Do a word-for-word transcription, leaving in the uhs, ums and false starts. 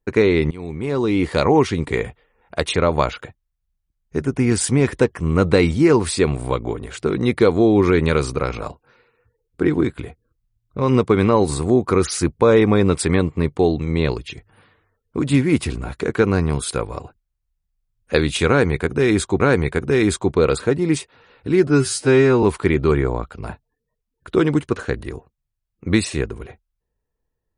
такая неумелая и хорошенькая, очаровашка. Этот ее смех так надоел всем в вагоне, что никого уже не раздражал. Привыкли. Он напоминал звук рассыпаемой на цементный пол мелочи. Удивительно, как она не уставала. А вечерами, когда из купе, когда из купе расходились, Лида стояла в коридоре у окна. Кто-нибудь подходил. Беседовали.